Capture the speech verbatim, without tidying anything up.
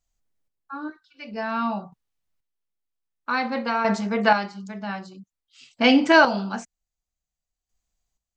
Ah, que legal. Ah, é verdade, é verdade, é verdade. É, então,